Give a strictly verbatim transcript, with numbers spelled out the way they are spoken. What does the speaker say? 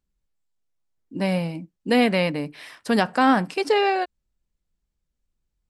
네. 네네네. 전 약간 퀴즈